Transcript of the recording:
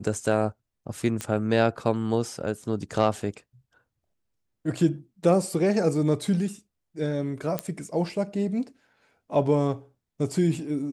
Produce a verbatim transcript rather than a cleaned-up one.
dass da auf jeden Fall mehr kommen muss als nur die Grafik. Okay, da hast du recht. Also natürlich, ähm, Grafik ist ausschlaggebend, aber natürlich äh,